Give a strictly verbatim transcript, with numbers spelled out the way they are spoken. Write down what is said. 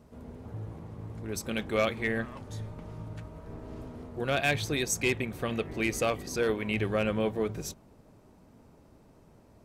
We're just gonna go out here. We're not actually escaping from the police officer. We need to run him over with this